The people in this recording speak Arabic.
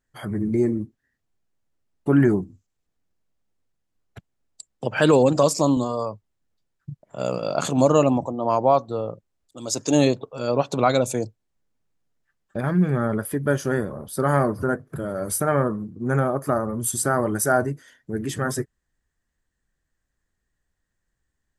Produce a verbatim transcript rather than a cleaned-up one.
بالليل، كل يوم. طب حلو. هو انت اصلا آه، آه، اخر مره لما كنا مع بعض، آه، لما سبتني آه، رحت بالعجله فين؟ يا عم ما لفيت بقى شوية بصراحة، قلت لك آه، أصل أنا إن أنا أطلع نص ساعة ولا ساعة دي ما تجيش معايا سكة.